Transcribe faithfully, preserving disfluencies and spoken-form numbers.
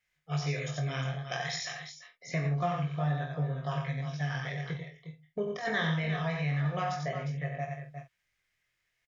asioista määrättäessä. Sen mukaan lailla on tarkemmin säädelty. Mutta tänään meidän aiheena on lasten yhdenvertaisuus.